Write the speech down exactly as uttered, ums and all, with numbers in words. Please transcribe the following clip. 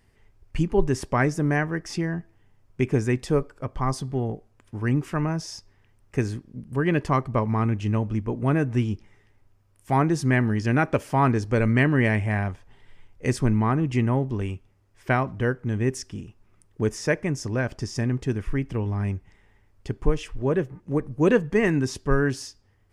People despise the Mavericks here because they took a possible ring from us, because we're going to talk about Manu Ginobili, but one of the fondest memories, or not the fondest, but a memory I have, is when Manu Ginobili fouled Dirk Nowitzki with seconds left to send him to the free throw line to push what if what would have been the Spurs